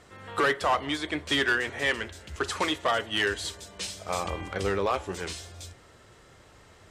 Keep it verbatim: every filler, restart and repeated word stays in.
Greg taught music and theater in Hammond for twenty-five years. Um, I learned a lot from him.